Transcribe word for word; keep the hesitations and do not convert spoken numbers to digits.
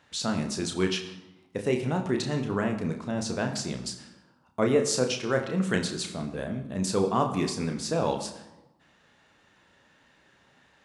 Sciences which, if they cannot pretend to rank in the class of axioms, are yet such direct inferences from them, and so obvious in themselves,